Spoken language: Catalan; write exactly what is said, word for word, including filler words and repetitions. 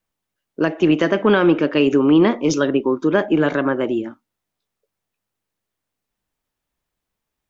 L'activitat econòmica que hi domina és l'agricultura i la ramaderia.